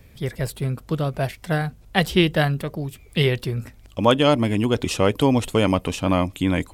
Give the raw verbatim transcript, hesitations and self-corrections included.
Érkeztünk Budapestre, egy héten csak úgy éltünk. A magyar meg a nyugati sajtó most folyamatosan a kínai